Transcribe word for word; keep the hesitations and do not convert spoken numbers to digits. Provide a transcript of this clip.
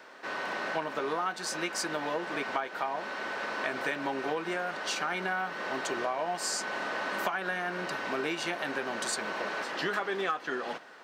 One of the largest lakes in the world, Lake Baikal, and then Mongolia, China, onto Laos, Thailand, Malaysia, and then onto Singapore. Do you have any other